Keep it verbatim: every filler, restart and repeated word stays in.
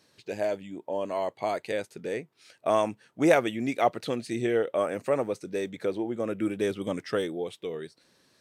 to have you on our podcast today. Um, we have a unique opportunity here uh, in front of us today because what we're going to do today is we're going to trade war stories.